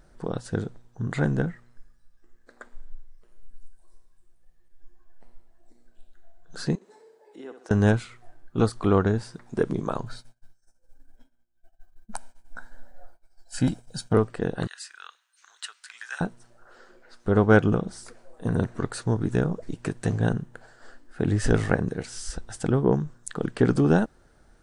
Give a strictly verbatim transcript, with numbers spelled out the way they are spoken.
puedo hacer un render. ¿Sí? Y obtener los colores de mi mouse. Sí, espero que haya sido de mucha utilidad. Espero verlos en el próximo video y que tengan felices renders. Hasta luego. Cualquier duda,